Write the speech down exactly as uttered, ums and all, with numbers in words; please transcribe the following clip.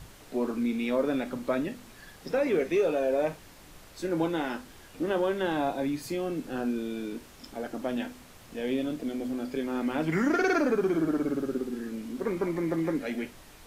por mini horda en la campaña. Está divertido, la verdad. Es una buena una buena adición al, a la campaña. Ya vieron, tenemos una stream nada más. Ay, güey.